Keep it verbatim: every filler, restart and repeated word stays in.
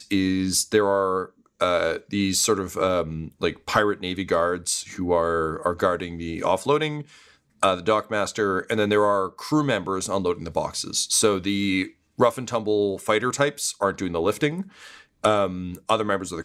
is there are uh, these sort of um, like pirate Navy guards who are are guarding the offloading, uh, the dockmaster, and then there are crew members unloading the boxes. So the rough and tumble fighter types aren't doing the lifting. Um, other members of the